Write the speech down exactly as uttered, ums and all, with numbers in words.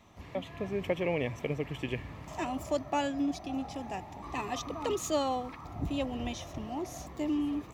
Așa se face România, sperăm să câștige. Da, în fotbal nu știi niciodată. Da, așteptăm da. să fie un meci frumos. Suntem